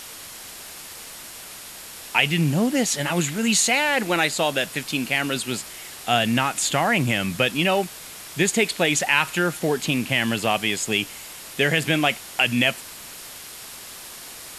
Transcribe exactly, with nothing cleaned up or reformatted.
I didn't know this, and I was really sad when I saw that fifteen Cameras was uh, not starring him. But, you know, this takes place after fourteen Cameras, obviously. There has been, like, a Netflix...